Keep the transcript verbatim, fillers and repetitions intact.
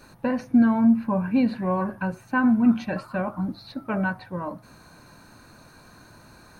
Best known for his role as Sam Winchester on "Supernatural".